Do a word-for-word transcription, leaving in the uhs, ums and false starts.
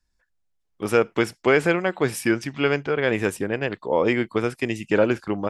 O sea, pues puede ser una cuestión simplemente de organización en el código y cosas que ni siquiera el Scrum